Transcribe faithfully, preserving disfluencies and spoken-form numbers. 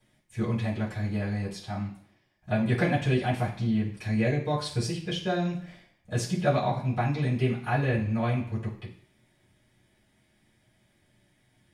für Unterhändlerkarriere jetzt haben. Ähm, ihr könnt natürlich einfach die Karrierebox für sich bestellen. Es gibt aber auch ein Bundle, in dem alle neuen Produkte